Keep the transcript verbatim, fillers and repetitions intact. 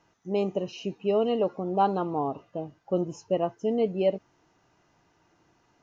mentre Scipione lo condanna a morte, con disperazione di